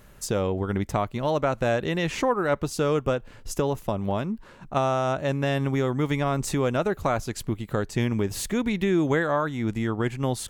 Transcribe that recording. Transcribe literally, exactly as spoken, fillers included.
So we're going to be talking all about that in a shorter episode, but still a fun one. Uh, and then we are moving on to another classic spooky cartoon with Scooby-Doo, Where Are You? The original